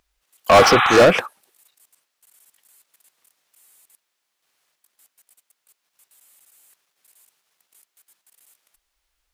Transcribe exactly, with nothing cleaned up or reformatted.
Aa, çok güzel.